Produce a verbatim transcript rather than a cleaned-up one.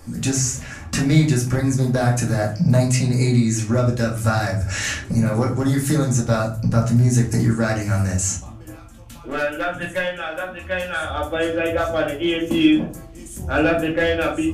just, to me, just brings me back to that nineteen eighties rub-a-dub vibe. You know, what what are your feelings about about the music that you're writing on this? Well, that's the kind of that's the kind of vibe I got on the eighties, and that's the kind of beat